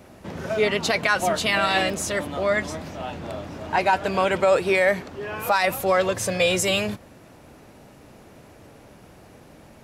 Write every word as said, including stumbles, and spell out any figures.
Here to check out some Channel Islands surfboards. I got the motorboat here. five four looks amazing.